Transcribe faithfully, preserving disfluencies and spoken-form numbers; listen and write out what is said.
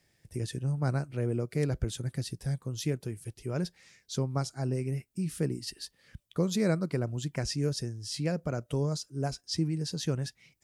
Investigaciones Humanas reveló que las personas que asisten a conciertos y festivales son más alegres y felices, considerando que la música ha sido esencial para todas las civilizaciones